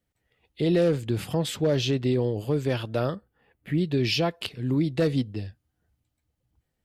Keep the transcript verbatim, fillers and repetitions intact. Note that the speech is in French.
Élève de François-Gédéon Reverdin puis de Jacques-Louis David.